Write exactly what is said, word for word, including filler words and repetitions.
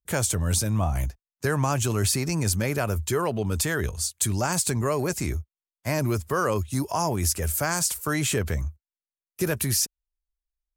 customers in mind. Their modular seating is made out of durable materials to last and grow with you. And with Burrow, you always get fast, free shipping. Get up to